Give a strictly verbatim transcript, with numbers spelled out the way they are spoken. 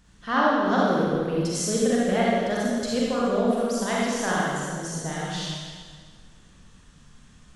"How lovely it would be to sleep in a bed that doesn't tip or roll from side to side," said Missus Ashe.